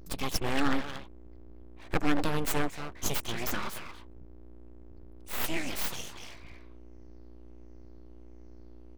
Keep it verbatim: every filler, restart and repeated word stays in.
to catch me on. Upon doing so, she stares off. Seriously.